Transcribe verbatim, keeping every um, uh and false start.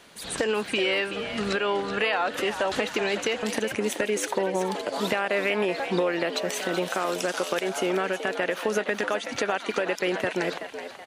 Să nu fie vreo reacție sau mai știm noi ce. Am înțeles că există riscul de a reveni bolile acestea din cauza că părinții, majoritatea refuză pentru că au citit ceva articole de pe internet.